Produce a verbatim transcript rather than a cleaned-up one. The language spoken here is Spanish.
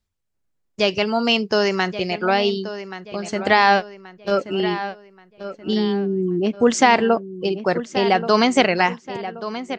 ya que al momento de mantenerlo ahí concentrado y, y expulsarlo, el cuerpo, el abdomen se relaja.